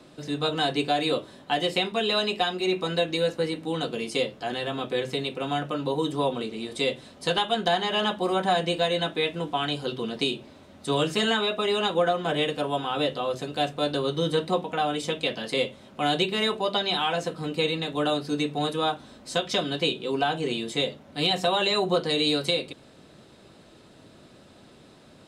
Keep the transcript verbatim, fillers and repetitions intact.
વિભાગના અધિકારીઓ આજે સેમ્પલ લેવાની કામગીરી પંદર દિવસ પછી પૂર્ણ કરી છે। ધાનેરામાં ભેળસેળની પ્રમાણ પણ બહુ જોવા મળી રહ્યું છે, છતાં પણ ધાનેરાના પુરવઠા અધિકારીના પેટનું પાણી હલતું નથી। જો હોલસેલના વેપારીઓના ગોડાઉનમાં રેડ કરવામાં આવે તો શંકાસ્પદ વધુ જથ્થો પકડાવાની શક્યતા છે, પણ અધિકારીઓ પોતાની આળસ ખંખેરીને ગોડાઉન સુધી પહોંચવા સક્ષમ નથી એવું લાગી રહ્યું છે। અહીંયા સવાલ એ ઉભો થઈ રહ્યો છે કે